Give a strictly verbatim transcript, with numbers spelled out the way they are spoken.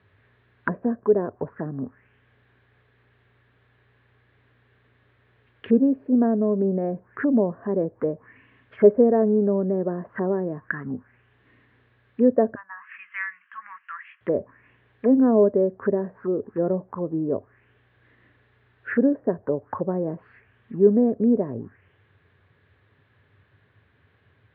朝倉治。霧島の峰雲晴れて、せせらぎの音は爽やかに。豊かな自然友として、笑顔で暮らす喜びよ。ふるさと小林、夢未来。